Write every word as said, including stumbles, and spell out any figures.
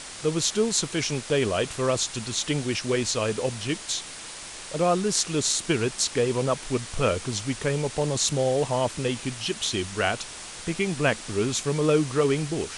There was still sufficient daylight for us to distinguish wayside objects, and our listless spirits gave an upward perk as we came upon a small, half-naked gypsy brat picking blackberries from a low-growing bush.